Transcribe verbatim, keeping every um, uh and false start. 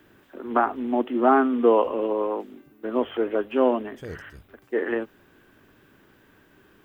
ma motivando uh, le nostre ragioni, certo. perché eh,